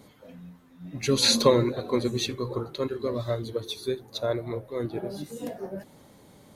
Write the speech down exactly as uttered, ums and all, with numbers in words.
Joss Stone akunze gushyirwa ku rutonde rw'abahanzi bakize cyane mu Bwongereza.